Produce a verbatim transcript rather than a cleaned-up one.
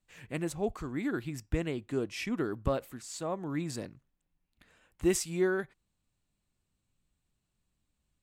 And his whole career, he's been a good shooter, but for some reason, this year,